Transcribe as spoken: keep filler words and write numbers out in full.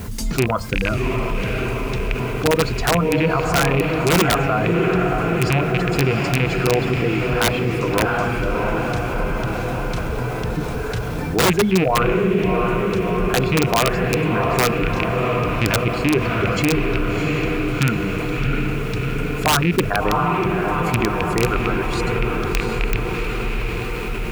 Who wants to know? Well, there's a talent agent outside, waiting outside. He's only interested in teenage girls with a passion for role-playing. What is it you want? I just need to borrow something from your plug. You have the key, don't you? Hmm. Fine, you can have it, if you do me a favor first.